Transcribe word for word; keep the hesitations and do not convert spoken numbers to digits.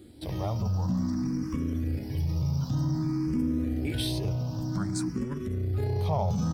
around the world. Each sip brings warmth, calm,